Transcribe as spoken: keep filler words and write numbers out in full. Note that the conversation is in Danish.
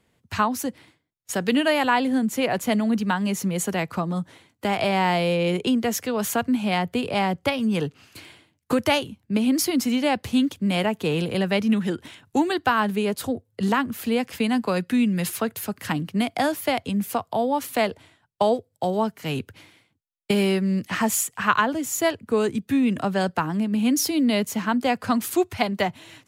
pause, så benytter jeg lejligheden til at tage nogle af de mange sms'er, der er kommet. Der er øh, en, der skriver sådan her. Det er Daniel. Goddag. Med hensyn til de der pink nattergale, eller hvad de nu hed. Umiddelbart vil jeg tro, langt flere kvinder går i byen med frygt for krænkende adfærd inden for overfald og overgreb. Øhm, har, har aldrig selv gået i byen og været bange. Med hensyn øh, til ham der Kung Fu Panda,